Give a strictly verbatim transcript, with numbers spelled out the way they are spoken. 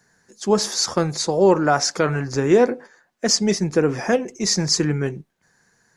Ttwasfesxen sɣur lɛesker n Lezzayer asmi i ten-rebḥen isenselmen.